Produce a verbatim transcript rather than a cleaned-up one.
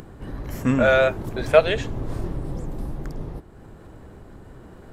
Hm. Äh, bist du fertig?